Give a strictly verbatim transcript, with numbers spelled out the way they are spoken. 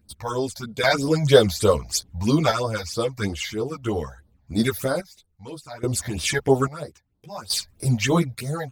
pearls to dazzling gemstones, Blue Nile has something she'll adore. Need it fast? Most items can ship overnight. Plus, enjoy guaranteed